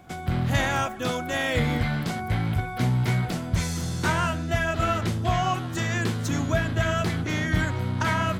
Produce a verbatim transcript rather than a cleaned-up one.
have no name. I never wanted to end up here. I've